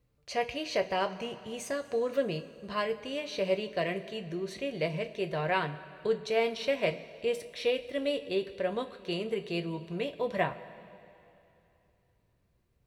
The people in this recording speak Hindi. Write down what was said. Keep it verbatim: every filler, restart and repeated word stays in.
छठी शताब्दी ईसा पूर्व में भारतीय शहरीकरण की दूसरी लहर के दौरान उज्जैन शहर इस क्षेत्र में एक प्रमुख केंद्र के रूप में उभरा।